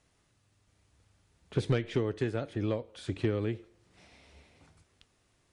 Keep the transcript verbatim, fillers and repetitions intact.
Just make sure it is actually locked securely.